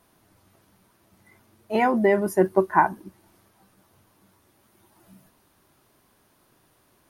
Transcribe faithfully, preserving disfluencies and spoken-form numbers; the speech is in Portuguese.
Eu devo ser tocado